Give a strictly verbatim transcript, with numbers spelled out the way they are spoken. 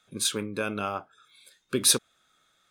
in Swindon. Uh, big